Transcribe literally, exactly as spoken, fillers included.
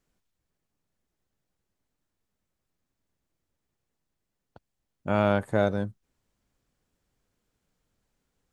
Ah, cara.